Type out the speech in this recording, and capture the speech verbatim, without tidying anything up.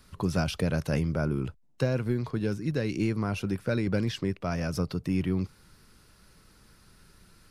vállalkozás keretein belül. Tervünk, hogy az idei év második felében ismét pályázatot írjunk.